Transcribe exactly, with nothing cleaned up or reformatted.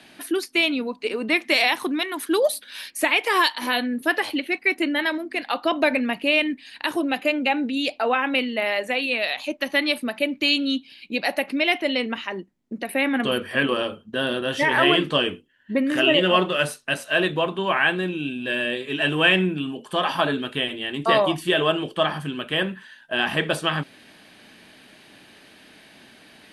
فلوس تاني وقدرت اخد منه فلوس، ساعتها هنفتح لفكرة ان انا ممكن اكبر المكان، اخد مكان جنبي او اعمل زي حتة تانية في مكان تاني يبقى تكملة للمحل. انت فاهم انا طيب بقول حلو قوي، ده ده شيء ده هايل. اول طيب بالنسبة خليني للأول. برضو أس اسالك برضو عن ال- الالوان المقترحه للمكان. يعني انت اكيد اه في الوان مقترحه في المكان، احب اسمعها